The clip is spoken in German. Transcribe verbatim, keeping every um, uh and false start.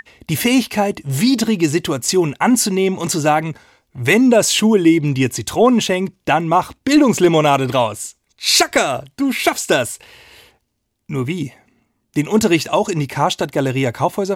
Die Fähigkeit, widrige Situationen anzunehmen und zu sagen, wenn das Schulleben dir Zitronen schenkt, dann mach Bildungslimonade draus. Chaka, du schaffst das! Nur wie? Den Unterricht auch in die Karstadt Galeria Kaufhäuser